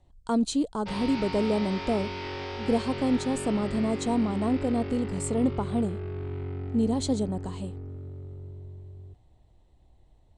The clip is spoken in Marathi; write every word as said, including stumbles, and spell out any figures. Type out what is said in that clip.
आमची आघाडी बदलल्यानंतर ग्राहकांच्या समाधानाच्या मानांकनातील घसरण पाहणे निराशाजनक आहे.